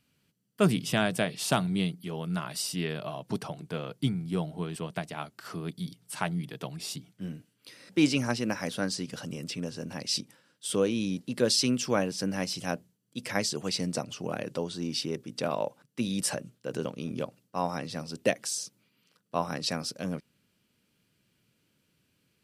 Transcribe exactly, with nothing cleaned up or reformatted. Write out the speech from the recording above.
到底现在在上面有哪些呃不同的应用，或者说大家可以参与的东西？嗯，毕竟它现在还算是一个很年轻的生态系，所以一个新出来的生态系，它一开始会先长出来的都是一些比较第一层的这种应用，包含像是 D E X， 包含像是 N F T。